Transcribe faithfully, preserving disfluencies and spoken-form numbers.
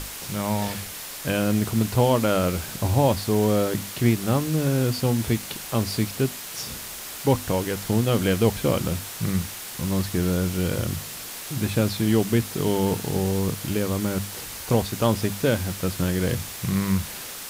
Ja. En kommentar där. Jaha, så kvinnan som fick ansiktet borttaget, hon överlevde också, eller? Mm. Om någon skriver, det känns ju jobbigt att, att leva med ett trasigt ansikte efter sån här grej. Mm.